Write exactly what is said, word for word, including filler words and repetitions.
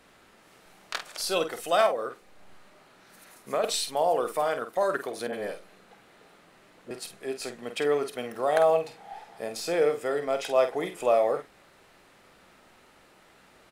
silica flour, much smaller, finer particles in it. It's, it's a material that's been ground and sieved very much like wheat flour.